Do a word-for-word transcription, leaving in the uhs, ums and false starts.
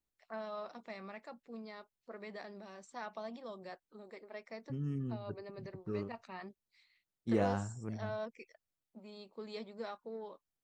eh, apa ya, mereka punya perbedaan bahasa, apalagi logat logat mereka itu Hmm, eh, betul benar-benar betul. berbeda kan. Terus Iya, benar. eh, ki- di kuliah juga aku